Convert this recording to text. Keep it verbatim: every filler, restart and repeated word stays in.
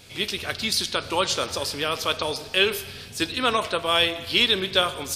Die wirklich aktivste Stadt Deutschlands aus dem Jahre zweitausendelf sind immer noch dabei, jeden Mittag um